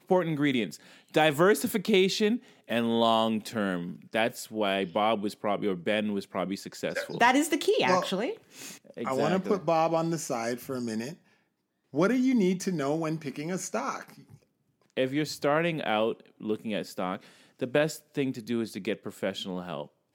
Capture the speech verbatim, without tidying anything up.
important ingredients. Diversification and long-term. That's why Bob was probably, or Ben was probably successful. That is the key, actually. Well, exactly. I want to put Bob on the side for a minute. What do you need to know when picking a stock? If you're starting out looking at stock, the best thing to do is to get professional help.